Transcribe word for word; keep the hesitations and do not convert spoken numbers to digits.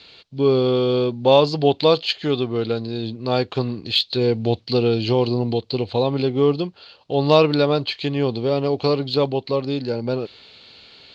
Bu- Bazı botlar çıkıyordu böyle, hani Nike'ın işte botları, Jordan'ın botları falan bile gördüm. Onlar bile hemen tükeniyordu ve hani o kadar güzel botlar değil yani. Ben